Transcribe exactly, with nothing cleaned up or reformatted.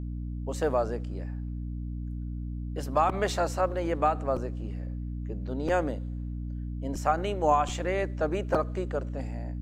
اسے واضح کیا ہے۔ اس باب میں شاہ صاحب نے یہ بات واضح کی ہے کہ دنیا میں انسانی معاشرے تبھی ترقی کرتے ہیں